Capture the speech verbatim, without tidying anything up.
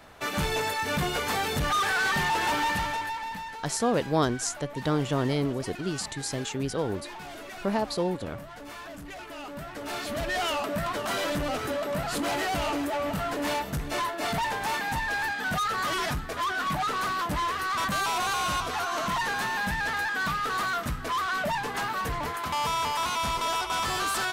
I saw at once that the Donjon Inn was at least two centuries old, perhaps older.